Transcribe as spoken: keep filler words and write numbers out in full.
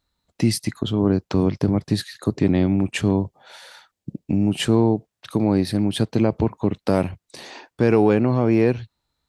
artístico, sobre todo el tema artístico, tiene mucho, mucho, como dicen, mucha tela por cortar. Pero bueno, Javier.